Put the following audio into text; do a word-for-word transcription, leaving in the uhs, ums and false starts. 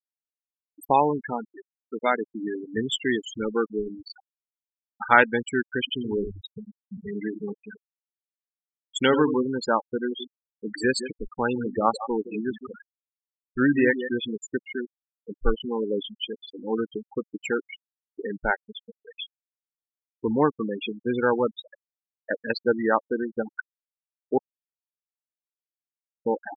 The following content is provided to you in the ministry of Snowbird Williams, a high adventure Christian wilderness camp in Andrews, North Carolina. Snowbird Wilderness Outfitters exist to proclaim the gospel of Jesus Christ through the exposition of Scripture and personal relationships in order to equip the church to impact this generation. For more information, visit our website at s w outfitters dot com or